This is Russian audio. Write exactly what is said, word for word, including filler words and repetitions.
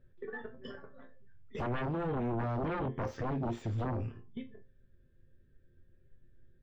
Ивановы Ивановы последний сезон.